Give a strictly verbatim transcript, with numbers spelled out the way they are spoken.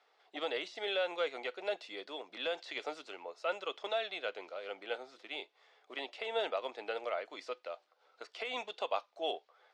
이번 에이씨 밀란과의 경기가 끝난 뒤에도 밀란 측의 선수들, 뭐 산드로 토날리라든가 이런 밀란 선수들이 우리는 케인만을 막으면 된다는 걸 알고 있었다. 그래서 케인부터 막고